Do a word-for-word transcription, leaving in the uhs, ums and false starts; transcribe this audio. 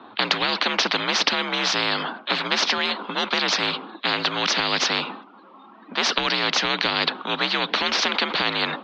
and welcome to the Mistime Museum of Mystery, Morbidity, and Mortality. This audio tour guide will be your constant companion